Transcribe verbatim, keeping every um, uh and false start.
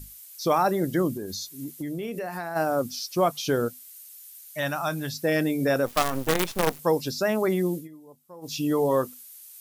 So how do you do this? You, you need to have structure and understanding that a foundational approach, the same way you, you approach your